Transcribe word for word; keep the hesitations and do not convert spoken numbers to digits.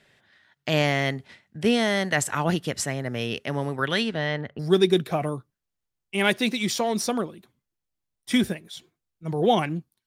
And then that's all he kept saying to me. And when we were leaving, really good cutter. And I think that you saw in Summer League two things. Number one,